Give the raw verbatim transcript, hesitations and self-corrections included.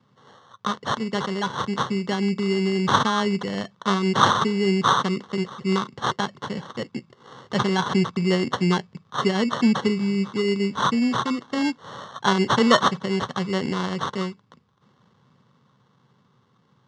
After the glasses and being inside it and doing something much better, the lessons you learnt might be good until you really see something. Um, so lots of things that I've learnt now are still